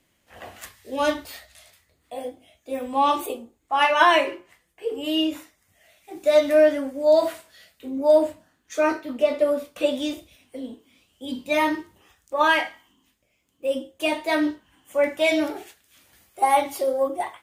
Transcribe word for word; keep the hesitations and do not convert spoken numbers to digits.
want and their mom say bye bye piggies, and then there's a wolf. The wolf tried to get those piggies and eat them, but they get them for dinner. That's all that.